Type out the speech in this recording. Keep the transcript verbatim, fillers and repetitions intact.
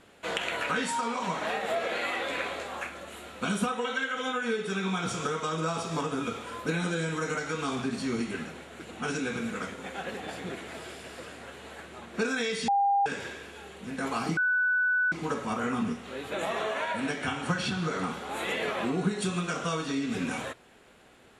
Praise the Lord. മനസ്സാക്കുളക്കര കിടന്നോട് ചോദിച്ചു, എനിക്ക് മനസ്സുണ്ട്. ദാസൻ പറഞ്ഞല്ലോ, പിന്നെ ഞാൻ ഇവിടെ കിടക്കുന്ന അവൻ തിരിച്ചു ചോദിക്കണ്ട, മനസ്സിലെ പിന്നെ കിടക്കും. നിന്റെ വായി കൂടെ പറയണം, നിന്റെ കൺഫെഷൻ വേണം. ഊഹിച്ചൊന്നും കർത്താവ് ചെയ്യുന്നില്ല.